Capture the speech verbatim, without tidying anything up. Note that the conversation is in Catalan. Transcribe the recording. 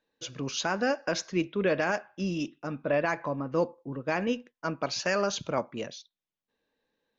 desbrossada es triturarà i emprarà com adob orgànic en parcel·les pròpies.